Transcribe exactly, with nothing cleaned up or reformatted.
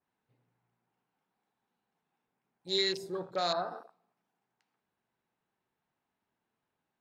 ये श्लोक का